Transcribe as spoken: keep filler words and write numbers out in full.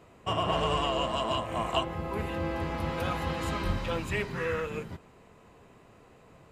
Jangan sibuk.